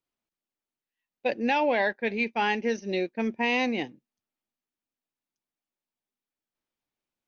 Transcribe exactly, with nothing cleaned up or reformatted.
But nowhere could he find his new companion.